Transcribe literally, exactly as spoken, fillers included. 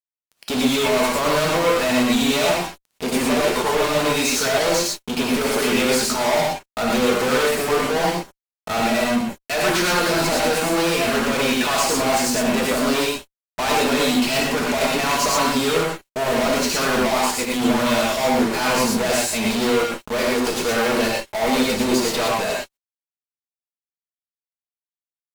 give you our phone number and an email. If you'd like to quote on one of these trails, you can feel free to give us a call. Um, they're very affordable. Um, and every trail comes out differently. Everybody customizes them differently. By the way, you can put bike mounts on here or a luggage carrier box if you want to haul your paddles, vests, and gear right with the trailer. That all you have to do is hitch up that.